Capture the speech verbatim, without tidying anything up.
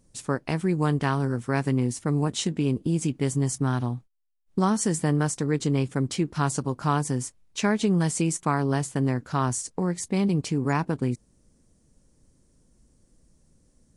for every one dollar of revenues from what should be an easy business model. Losses then must originate from two possible causes: charging lessees far less than their costs or expanding too rapidly.